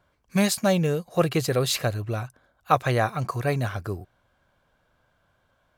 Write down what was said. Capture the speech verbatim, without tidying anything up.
Match नायनो हर गेजेराव सिखारोब्ला आफाया आंखौ रायनो हागौ।